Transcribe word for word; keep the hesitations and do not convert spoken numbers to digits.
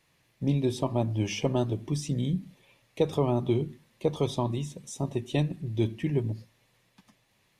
mille deux cent vingt-deux chemin de Poussigny, quatre-vingt-deux, quatre cent dix, Saint-Étienne-de-Tullemont